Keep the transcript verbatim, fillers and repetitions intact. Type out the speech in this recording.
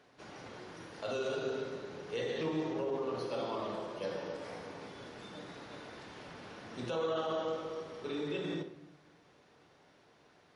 അത് ഏറ്റവും കുറവുള്ള ഒരു സ്ഥലമാണ് കേരളം. ഇത്തവണ ഒരു ഇന്ത്യൻ